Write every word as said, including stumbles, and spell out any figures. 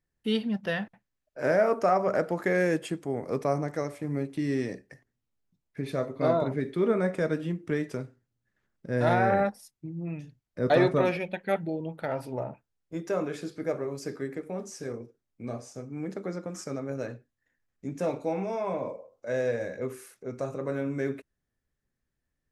Firme até. É, eu tava, é porque, tipo, eu tava naquela firma aí que fechava com a Ah, prefeitura, né, que era de empreita. É, ah, sim. eu Aí tava, o tra- projeto acabou, no caso lá. Então, deixa eu explicar pra você o que que aconteceu. Nossa, muita coisa aconteceu, na verdade. Então, como é, eu, f- eu tava trabalhando meio